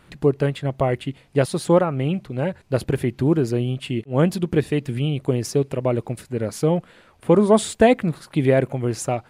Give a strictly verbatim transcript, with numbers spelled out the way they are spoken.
importante na parte de assessoramento, né, das prefeituras. A gente, antes do prefeito vir e conhecer o trabalho da confederação, foram os nossos técnicos que vieram conversar